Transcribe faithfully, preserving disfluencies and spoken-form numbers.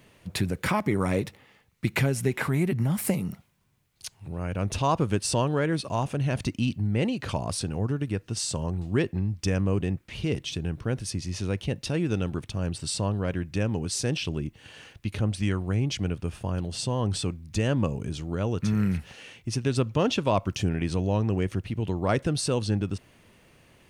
to the copyright because they created nothing. Right. On top of it, songwriters often have to eat many costs in order to get the song written, demoed, and pitched. And in parentheses, he says, I can't tell you the number of times the songwriter demo essentially becomes the arrangement of the final song. So demo is relative. Mm. He said there's a bunch of opportunities along the way for people to write themselves into the